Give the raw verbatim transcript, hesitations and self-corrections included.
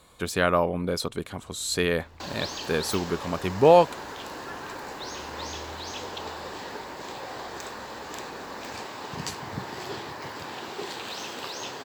intresserade av om det är så att vi kan få se ett eh, Sobi komma tillbaka.